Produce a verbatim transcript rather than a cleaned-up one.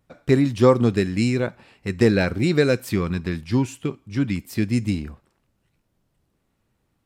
per il giorno dell'ira e della rivelazione del giusto giudizio di Dio.